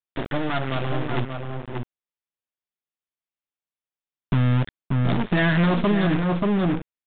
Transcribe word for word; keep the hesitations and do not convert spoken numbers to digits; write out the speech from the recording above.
يعني وصلنا وصلنا